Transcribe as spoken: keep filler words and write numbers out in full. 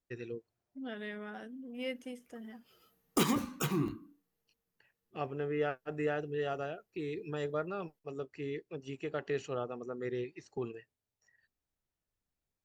थे लोग। अरे वाह, ये चीज तो है। आपने भी याद दिया है तो मुझे याद आया कि मैं एक बार ना मतलब कि जीके का टेस्ट हो रहा था मतलब मेरे स्कूल में।